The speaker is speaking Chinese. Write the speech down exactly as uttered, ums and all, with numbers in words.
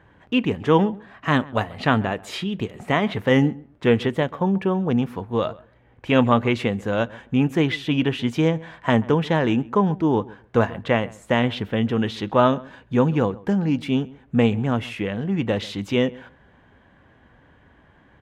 一点钟和晚上的七点三十分，准时在空中为您服务。听众朋友可以选择您最适宜的时间，和东山林共度短暂三十分钟的时光，拥有邓丽君美妙旋律的时间。